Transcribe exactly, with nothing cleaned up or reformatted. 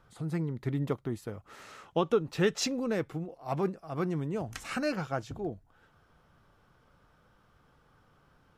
선생님 드린 적도 있어요. 어떤 제 친구네 부모 아버, 아버님은요 산에 가가지고